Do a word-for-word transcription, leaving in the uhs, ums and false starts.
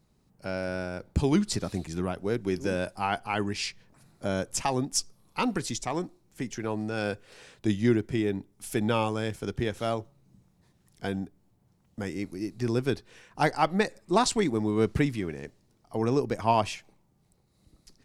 uh, polluted, I think is the right word, with uh, I- Irish uh, talent and British talent featuring on the, the European finale for the P F L. And, mate, it, it delivered. I, I met, last week when we were previewing it, I was a little bit harsh.